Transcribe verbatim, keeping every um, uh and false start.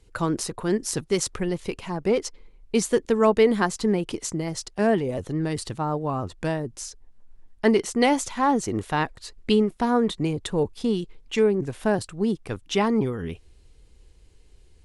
Consequence of this prolific habit is that the robin has to make its nest earlier than most of our wild birds. And its nest has, in fact, been found near Torquay during the first week of January.